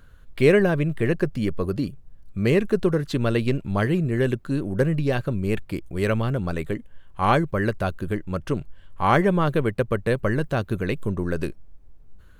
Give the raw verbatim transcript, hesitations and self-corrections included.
கேரளாவின் கிழக்கத்திய பகுதி, மேற்குத் தொடர்ச்சி மலையின் மழை நிழலுக்கு உடனடியாக மேற்கே உயரமான மலைகள், ஆழ்பள்ளத்தாக்குகள் மற்றும் ஆழமாக வெட்டப்பட்ட பள்ளத்தாக்குகளைக் கொண்டுள்ளது.